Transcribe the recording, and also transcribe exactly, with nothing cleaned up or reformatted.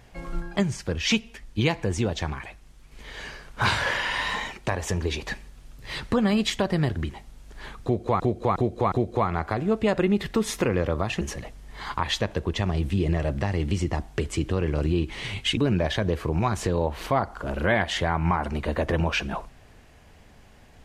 În sfârșit, iată ziua cea mare. ah, Tare sunt îngrijit. Până aici toate merg bine. Cucoa, cucoa, cucoa, Cucoana Caliope a primit tustrele răvașânțele. Așteaptă cu cea mai vie nerăbdare vizita pețitorilor ei și, bând așa de frumoase, o fac rea și amarnică către moșul meu.